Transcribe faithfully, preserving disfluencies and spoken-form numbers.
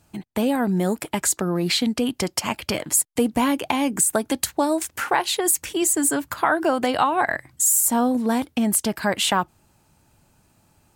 They are milk expiration date detectives. They bag eggs like the twelve precious pieces of cargo they are. So let Instacart shop